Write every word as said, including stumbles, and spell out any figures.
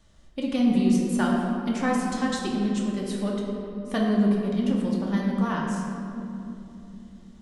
It again views itself and tries to touch the image with its foot, suddenly looking at intervals behind the glass.